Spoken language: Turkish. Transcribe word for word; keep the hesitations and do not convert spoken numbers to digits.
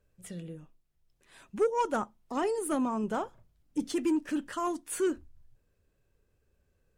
getiriliyor. Bu oda aynı zamanda iki bin kırk altı